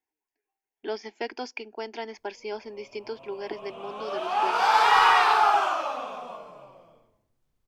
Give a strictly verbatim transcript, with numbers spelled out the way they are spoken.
los efectos que encuentran esparcidos en distintos lugares del mundo de los juegos.